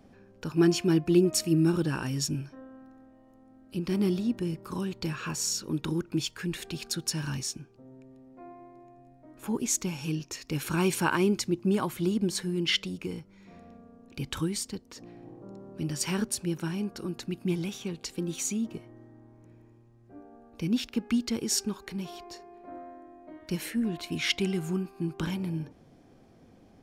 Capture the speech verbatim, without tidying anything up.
doch manchmal blinkt's wie Mördereisen. In deiner Liebe grollt der Hass und droht mich künftig zu zerreißen. Wo ist der Held, der frei vereint mit mir auf Lebenshöhen stiege, der tröstet, wenn das Herz mir weint und mit mir lächelt, wenn ich siege? Der nicht Gebieter ist noch Knecht, der fühlt, wie stille Wunden brennen,